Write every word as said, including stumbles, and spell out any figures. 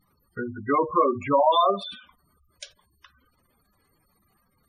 There's the GoPro Jaws.